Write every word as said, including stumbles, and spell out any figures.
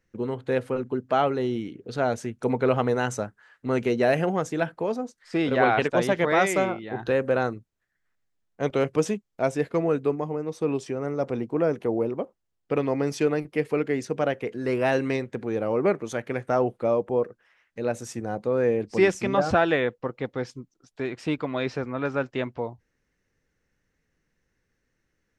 alguno de ustedes fue el culpable y, o sea, sí, como que los amenaza, como de que ya dejemos así las cosas, Sí, pero ya, cualquier hasta ahí cosa que fue pasa, y ya. ustedes verán. Entonces, pues sí, así es como el Don más o menos soluciona en la película del que vuelva, pero no mencionan qué fue lo que hizo para que legalmente pudiera volver, pero sabes que él estaba buscado por el asesinato del Sí, es que no policía. sale, porque pues, este, sí, como dices, no les da el tiempo.